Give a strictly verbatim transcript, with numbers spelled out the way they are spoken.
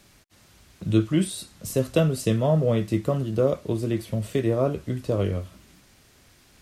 De plus, certains de ses membres ont été candidats aux élections fédérales ultérieures.